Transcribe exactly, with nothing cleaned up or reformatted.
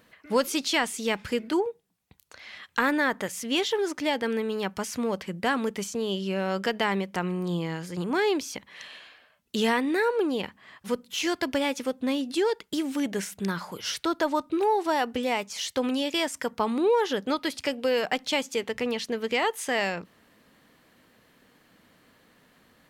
Вот сейчас я приду, она-то свежим взглядом на меня посмотрит, да, мы-то с ней годами там не занимаемся, и она мне вот что-то, блядь, вот найдет и выдаст нахуй. Что-то вот новое, блядь, что мне резко поможет. Ну, то есть, как бы, отчасти это, конечно, вариация.